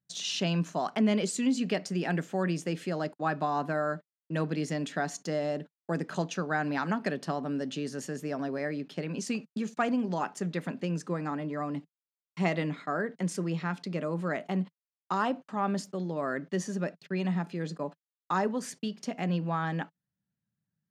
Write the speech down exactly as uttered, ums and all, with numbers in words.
shameful. And then as soon as you get to the under forties, they feel like, why bother? Nobody's interested. Or the culture around me, I'm not going to tell them that Jesus is the only way. Are you kidding me? So you're fighting lots of different things going on in your own head and heart. And so we have to get over it. And I promised the Lord, this is about three and a half years ago, I will speak to anyone.